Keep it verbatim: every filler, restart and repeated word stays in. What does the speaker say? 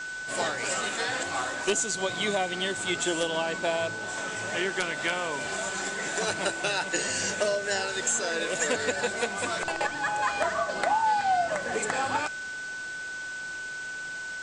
Sorry. This is what you have in your future, little iPad. You're gonna go. Oh man, I'm excited for you.